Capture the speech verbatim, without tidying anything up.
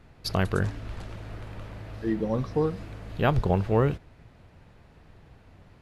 Sniper. Are you going for it? Yeah, I'm going for it.